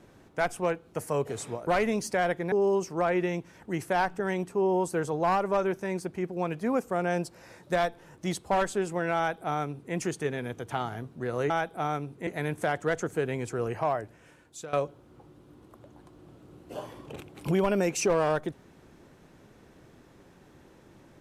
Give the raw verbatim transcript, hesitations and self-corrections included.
That's what the focus was. Writing static tools, writing refactoring tools. There's a lot of other things that people want to do with front ends that these parsers were not um, interested in at the time, really. Not, um, and in fact, retrofitting is really hard. So we want to make sure our